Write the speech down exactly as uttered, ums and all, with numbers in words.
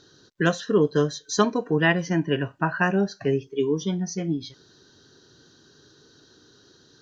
Los frutos son populares entre los pájaros que distribuyen la semilla.